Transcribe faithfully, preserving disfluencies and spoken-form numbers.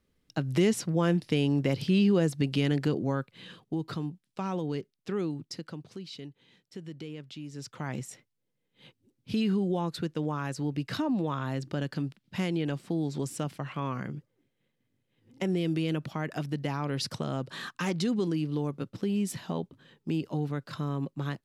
of this one thing, that he who has begun a good work will come follow it through to completion to the day of Jesus Christ. He who walks with the wise will become wise, but a companion of fools will suffer harm. And then being a part of the Doubters Club. I do believe, Lord, but please help me overcome my